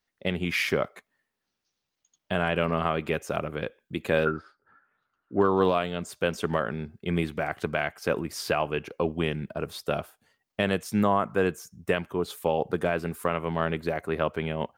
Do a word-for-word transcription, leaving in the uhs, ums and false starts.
and he's shook. And I don't know how he gets out of it because we're relying on Spencer Martin in these back-to-backs to at least salvage a win out of stuff. And it's not that it's Demko's fault. The guys in front of him aren't exactly helping out.